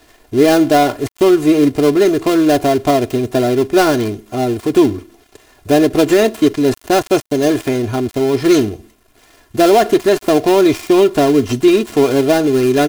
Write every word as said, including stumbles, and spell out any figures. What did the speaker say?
li għandha issolvi il-problemi kollha tal-parking tal-ajruplani għal-futur. Dan il-proġett jitlesta s-sena elfejn ħamsa u għoxrin. Dalwaqt jitlesta wkoll ix-xogħol ta' ġdid fuq ir-runway